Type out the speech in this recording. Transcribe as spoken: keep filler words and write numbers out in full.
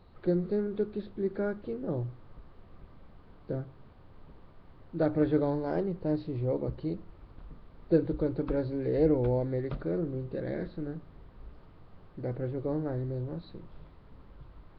Porque eu não tenho muito o que explicar aqui não. Tá? Dá pra jogar online, tá? Esse jogo aqui. Tanto quanto brasileiro ou americano, não interessa, né? Dá pra jogar online mesmo assim.